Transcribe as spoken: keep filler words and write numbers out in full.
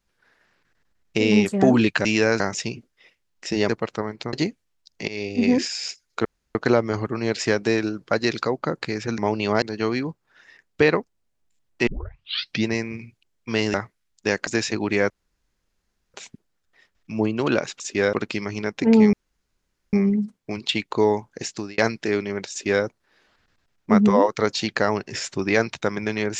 eh, Ya. públicas, así, que se llama Departamento del Valle. Ujú. Es creo, creo que la mejor universidad del Valle del Cauca, que es el Univalle, donde yo vivo, pero tienen medida de actas de seguridad muy nulas, ¿sí? Porque imagínate que Mm, un, mm, un chico estudiante de universidad mató a ujú. otra chica, un estudiante también de universidad.